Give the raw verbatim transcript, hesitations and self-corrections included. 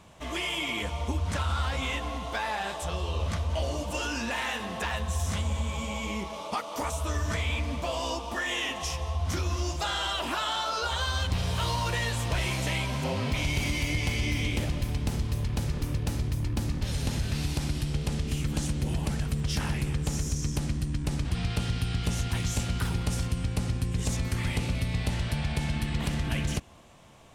We who die in battle over land and sea, across the rainbow bridge to Valhalla, Odin is waiting for me. He was born of giants. His icy coat is gray and mighty.